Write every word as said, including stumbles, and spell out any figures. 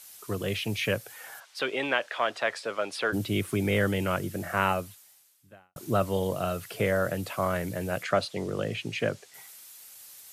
relationship. So in that context of uncertainty, if we may or may not even have that level of care and time and that trusting relationship,